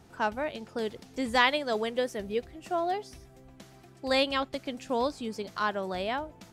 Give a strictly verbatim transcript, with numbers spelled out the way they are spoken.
cover include designing the Windows and View controllers, laying out the controls using auto layout,